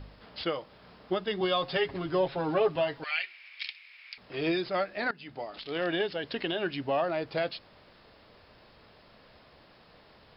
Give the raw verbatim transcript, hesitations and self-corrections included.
So, one thing we all take when we go for a road bike ride is our energy bar. So there it is. I took an energy bar and I attached